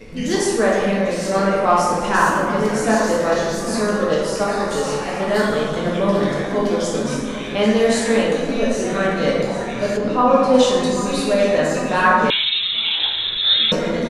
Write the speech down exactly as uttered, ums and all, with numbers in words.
This red herring thrown across the path had been accepted by the conservative suffragists evidently in a moment of hopelessness, and their strength put behind it, but the politicians who persuade them to back it